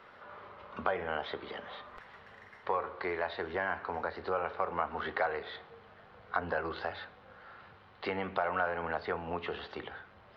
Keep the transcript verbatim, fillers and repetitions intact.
bailan las sevillanas. Porque las sevillanas, como casi todas las formas musicales andaluzas, tienen para una denominación muchos estilos.